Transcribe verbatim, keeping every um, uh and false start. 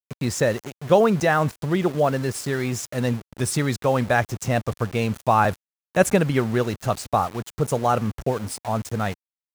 you said, going down three to one in this series, and then the series going back to Tampa for Game Five, that's going to be a really tough spot, which puts a lot of importance on tonight.